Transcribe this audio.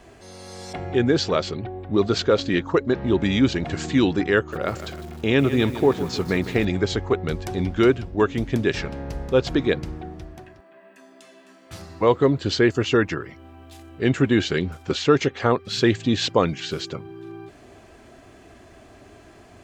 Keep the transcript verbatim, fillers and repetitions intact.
In this lesson, we'll discuss the equipment you'll be using to fuel the aircraft and the importance of maintaining this equipment in good working condition. Let's begin. Welcome to Safer Surgery. Introducing the Search Account Safety Sponge System.